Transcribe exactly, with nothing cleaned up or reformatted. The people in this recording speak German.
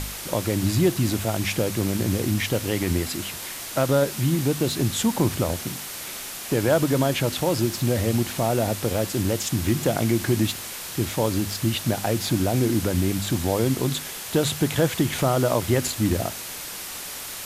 organisiert diese Veranstaltungen in der Innenstadt regelmäßig. Aber wie wird das in Zukunft laufen? Der Werbegemeinschaftsvorsitzende Helmut Fahle hat bereits im letzten Winter angekündigt, den Vorsitz nicht mehr allzu lange übernehmen zu wollen, und das bekräftigt Fahle auch jetzt wieder.